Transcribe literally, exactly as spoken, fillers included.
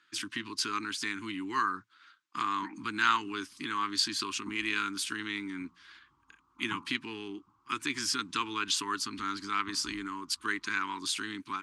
for people to understand who you were. Um, right. But now with, you know, obviously social media and the streaming and, you know, people, I think it's a double-edged sword sometimes because obviously, you know, it's great to have all the streaming platforms.